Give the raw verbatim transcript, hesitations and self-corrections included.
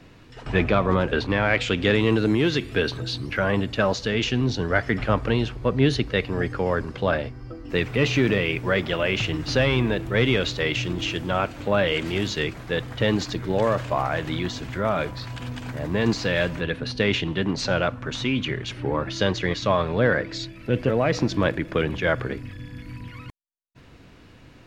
The government is now actually getting into the music business and trying to tell stations and record companies what music they can record and play. They've issued a regulation saying that radio stations should not play music that tends to glorify the use of drugs, and then said that if a station didn't set up procedures for censoring song lyrics, that their license might be put in jeopardy.